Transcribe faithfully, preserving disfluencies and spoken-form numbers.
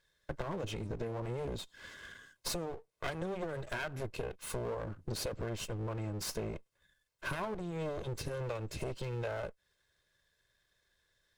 technology that they want to use. So I know you're an advocate for the separation of money and state. How do you intend on taking that